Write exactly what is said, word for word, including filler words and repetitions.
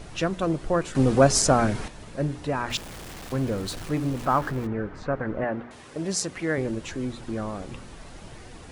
jumped on the porch from the west side, and dashed windows, leaving the balcony near its southern end and disappearing in the trees beyond.